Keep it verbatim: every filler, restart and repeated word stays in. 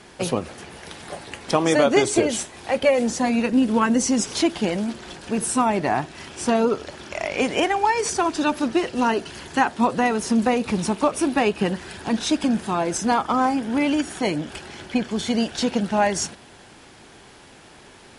This one. Tell me so about this. This is, again, so you don't need wine. This is chicken with cider. So it, in a way, started off a bit like that pot there with some bacon. So I've got some bacon and chicken thighs. Now, I really think people should eat chicken thighs